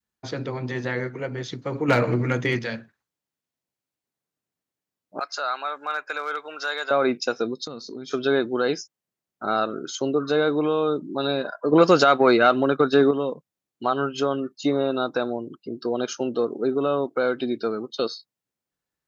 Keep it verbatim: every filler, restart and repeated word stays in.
আসেন তখন যে জায়গাগুলা বেশি পপুলার ওইগুলাতেই যায়। আচ্ছা, আমার মানে তাহলে ওইরকম জায়গায় যাওয়ার ইচ্ছা আছে, বুঝছো? ওইসব জায়গায় ঘুরাইস। আর সুন্দর জায়গাগুলো মানে ওগুলো তো যাবোই, আর মনে কর যেগুলো মানুষজন চিনে না তেমন কিন্তু অনেক সুন্দর, ওইগুলো প্রায়োরিটি দিতে হবে, বুঝছস?